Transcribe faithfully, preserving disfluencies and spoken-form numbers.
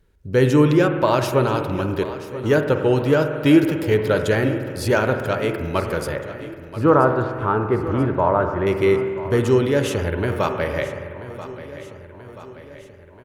بیجولیا پارشواناتھ مندر یا تپودیا تیرتھ کھیترا جین زیارت کا ایک مرکز ہے جو راجستھان کے بھیل واڑہ ضلع کے بیجولیا شہر میں واقع ہے۔